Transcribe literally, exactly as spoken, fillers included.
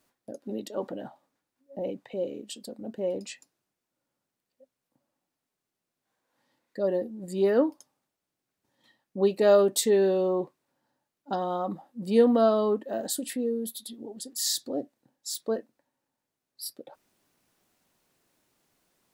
Oh, we need to open a, a page. Let's open a page. Go to View. We go to um, View Mode, uh, Switch Views to do, what was it, Split? Split? Split.